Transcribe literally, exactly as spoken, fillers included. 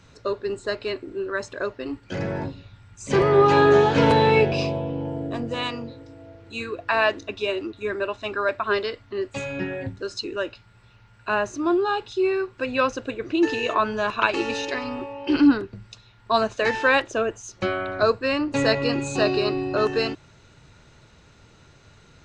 open second, and the rest are open. Someone like, and then you add again your middle finger right behind it, and it's those two, like uh, someone like you. But you also put your pinky on the high E string on the third fret, so it's open, second, second, open.